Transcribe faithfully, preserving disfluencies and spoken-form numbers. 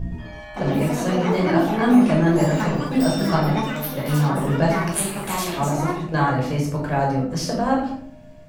الصيد عندنا أفلام كمان نرحب بكل أصدقائنا لأنه البث على صفحتنا على فيسبوك راديو الشباب.